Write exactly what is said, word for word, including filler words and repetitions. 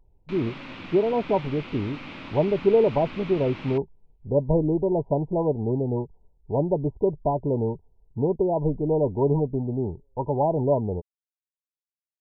కిరాణా shop వ్యక్తి వంద కిలోల బాస్మతి రైస్ను, డెబ్బై లీటర్ల సన్ఫ్లవర్ నూనెను, వంద బిస్కెట్ ప్యాక్లను, నూట యాభై కిలోల గోధుమ పిండిని ఒక వారంలో అమ్మెను.